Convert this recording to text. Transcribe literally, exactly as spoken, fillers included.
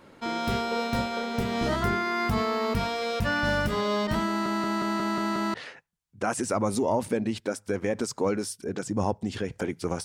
Das ist aber so aufwendig, dass der Wert des Goldes das überhaupt nicht rechtfertigt, sowas